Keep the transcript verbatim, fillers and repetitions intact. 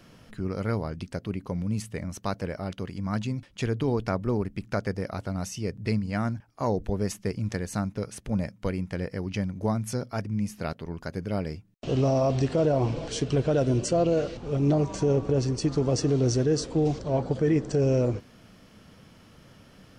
rău al dictaturii comuniste în spatele altor imagini, cele două tablouri pictate de Atanasie Demian au o poveste interesantă, spune părintele Eugen Goanță, administratorul catedralei. La abdicarea și plecarea din țară, înalt preasfințitul Vasile Lăzărescu au acoperit